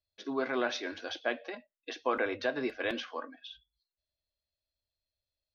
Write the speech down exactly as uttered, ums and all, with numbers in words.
Les dues relacions d'aspecte es pot realitzar de diferents formes.